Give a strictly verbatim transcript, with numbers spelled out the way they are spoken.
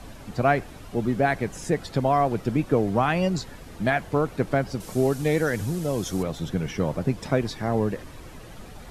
tonight. We'll be back at six tomorrow with D'Amico Ryans, Matt Burke, defensive coordinator, and who knows who else is going to show up. I think Titus Howard